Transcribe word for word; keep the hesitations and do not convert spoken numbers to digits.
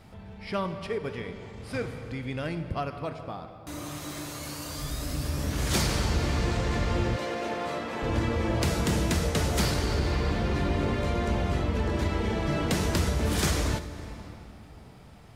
शाम छह बजे सिर्फ टीवी नाइन भारतवर्ष पर।